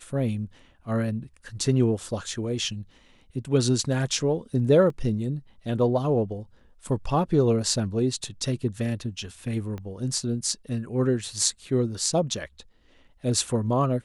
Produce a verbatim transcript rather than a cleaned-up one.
frame are in continual fluctuation, it was as natural, in their opinion, and allowable for popular assemblies to take advantage of favorable incidents in order to secure the subject, as for monarch